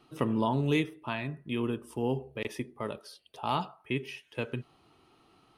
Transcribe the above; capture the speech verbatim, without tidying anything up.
from longleaf pine yielded four basic products: tar, pitch, turpentine, and wood.